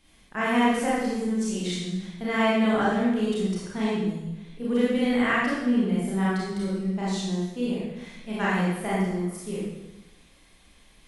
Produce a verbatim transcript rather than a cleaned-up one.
I had accepted his invitation, and I had no other engagement to claim me. It would have been an act of meanness amounting to a confession of fear if I had sent an excuse.